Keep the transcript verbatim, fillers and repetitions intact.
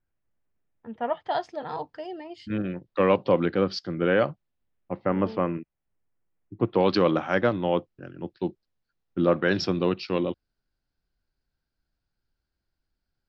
انت رحت اصلا؟ اه، اوكي ماشي. امم جربته قبل كده في اسكندريه. حرفيا مم. مثلا كنت فاضي ولا حاجه، نقعد يعني نطلب ال أربعين سندوتش ولا